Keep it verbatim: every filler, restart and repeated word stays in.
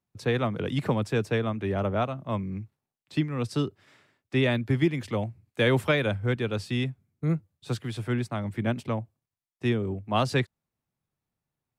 tale om, eller I kommer til at tale om, det er jer, der er der, om ti minutters tid. Det er en bevillingslov. Det er jo fredag, hørte jeg dig sige. Mm. Så skal vi selvfølgelig snakke om finanslov. Det er jo meget sexet.